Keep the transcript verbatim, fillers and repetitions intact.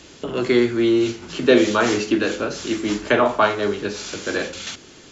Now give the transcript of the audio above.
Okay, we keep that in mind, we skip that first. If we cannot find, then we just circle that.